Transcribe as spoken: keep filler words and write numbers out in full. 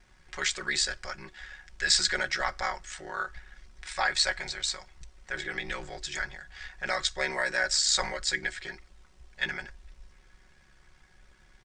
push the reset button, this is going to drop out for five seconds or so. There's going to be no voltage on here. And I'll explain why that's somewhat significant in a minute.